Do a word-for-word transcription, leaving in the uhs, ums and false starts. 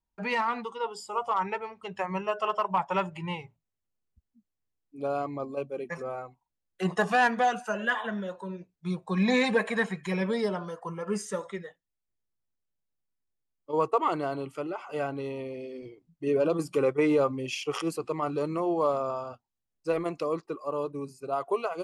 بيه عنده كده بالصلاة على النبي ممكن تعمل لها تلاتة اربعة آلاف جنيه. لا يا عم، الله يبارك له يا عم. انت فاهم بقى الفلاح لما يكون بيكون ليه هيبة كده في الجلابية لما يكون لابسها وكده. هو طبعا يعني الفلاح يعني بيبقى لابس جلابية مش رخيصة طبعا، لأن هو زي ما انت قلت الأراضي والزراعة كل حاجات